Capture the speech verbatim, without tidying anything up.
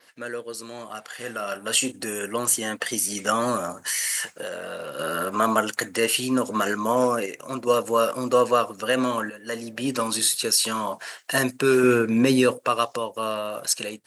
Malheureusement, après la, la chute de l'ancien président euh, euh, Muammar Kadhafi, normalement, et on doit avoir, on doit avoir vraiment le- la Libye dans une situation un peu meilleure par rapport à ce qu'elle a été